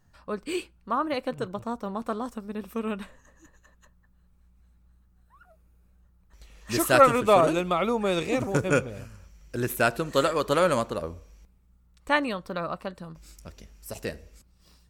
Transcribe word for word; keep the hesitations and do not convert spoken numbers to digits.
قلت إيه ما عمري أكلت البطاطا ما طلعتها من الفرن. شكرا رضا للمعلومة الغير مهمة. لساتهم طلعوا طلعوا ولا ما طلعوا؟ تاني يوم طلعوا أكلتهم. أوكي صحتين.